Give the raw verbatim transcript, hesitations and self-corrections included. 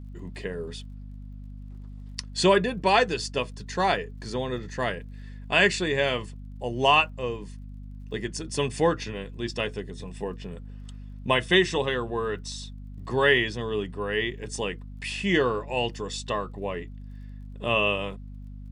who cares? So I did buy this stuff to try it because I wanted to try it. I actually have a lot of, like, it's it's unfortunate, at least I think it's unfortunate. My facial hair where it's gray isn't really gray. It's like pure ultra stark white. Uh,